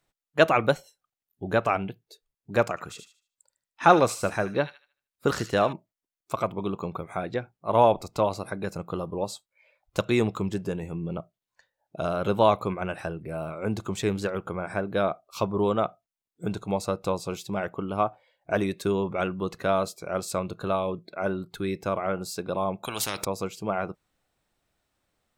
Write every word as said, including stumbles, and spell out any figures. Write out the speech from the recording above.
قطع البث وقطع النت وقطع كل شيء. حلصت الحلقة. في الختام فقط بقول لكم كم حاجة. روابط التواصل حقتنا كلها بالوصف. تقييمكم جدا يهمنا. آه رضاكم عن الحلقة. عندكم شيء مزعلكم عن الحلقة خبرونا. عندكم وسائل التواصل الاجتماعي كلها على اليوتيوب، على البودكاست، على الساوند كلاود، على التويتر، على الانستغرام، كل وسائل التواصل الاجتماعي